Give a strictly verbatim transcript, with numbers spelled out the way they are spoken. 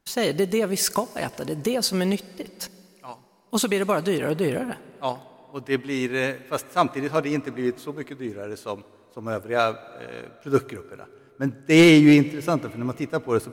säger, det är det vi ska äta, det är det som är nyttigt. Ja. Och så blir det bara dyrare och dyrare. Ja, och det blir, fast samtidigt har det inte blivit så mycket dyrare som, som övriga eh, produktgrupperna. Men det är ju intressant, för när man tittar på det så